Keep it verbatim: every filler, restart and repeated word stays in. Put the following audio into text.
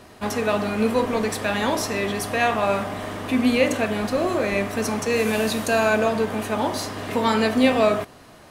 Vers de nouveaux plans d'expérience et j'espère euh, publier très bientôt et présenter mes résultats lors de conférences pour un avenir euh,